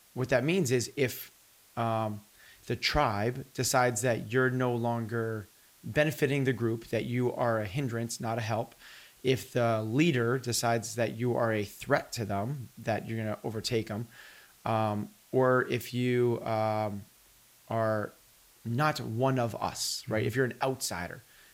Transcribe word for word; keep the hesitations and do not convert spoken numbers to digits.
what that means is if um, the tribe decides that you're no longer benefiting the group, that you are a hindrance, not a help, if the leader decides that you are a threat to them, that you're going to overtake them, um, or if you um, are not one of us, right? If you're an outsider,